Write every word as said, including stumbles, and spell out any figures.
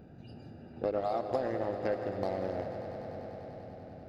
But uh, I plan on taking my uh,